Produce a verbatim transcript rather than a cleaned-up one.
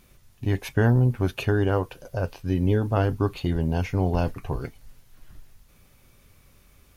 The experiment was carried out at the nearby Brookhaven National Laboratory.